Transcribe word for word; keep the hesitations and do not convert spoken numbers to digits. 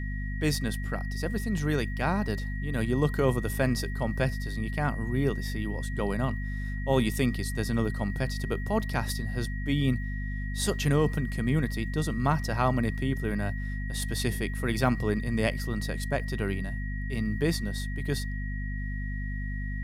business practice, everything's really guarded. You know, you look over the fence at competitors and you can't really see what's going on. All you think is there's another competitor. But podcasting has been such an open community. It doesn't matter how many people are in a, a specific, for example, in, in the excellence expected arena in business, because